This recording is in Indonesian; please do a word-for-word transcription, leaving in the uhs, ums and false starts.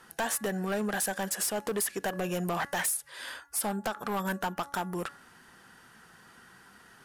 tas dan mulai merasakan sesuatu di sekitar bagian bawah tas. Sontak ruangan tampak kabur.